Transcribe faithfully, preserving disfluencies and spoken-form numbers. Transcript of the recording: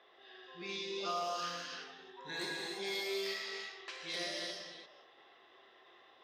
We are living, yeah.